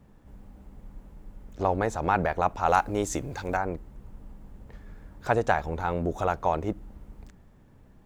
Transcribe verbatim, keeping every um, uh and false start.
เราไม่สามารถแบกรับภาระหนี้สินทางด้านค่าใช้จ่ายของทางบุคลากรที่